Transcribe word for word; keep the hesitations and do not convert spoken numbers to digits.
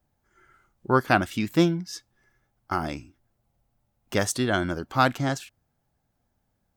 Work on a few things. I guested on another podcast.